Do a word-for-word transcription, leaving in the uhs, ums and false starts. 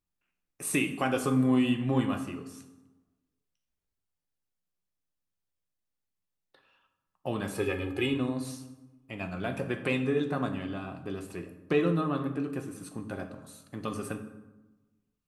Sí, cuando son muy, muy masivos. O una estrella de neutrinos, enana blanca, depende del tamaño de la, de la estrella. Pero normalmente lo que haces es juntar átomos. Entonces, en-